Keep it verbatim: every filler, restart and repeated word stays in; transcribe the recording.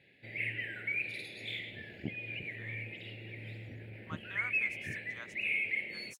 My therapist suggested that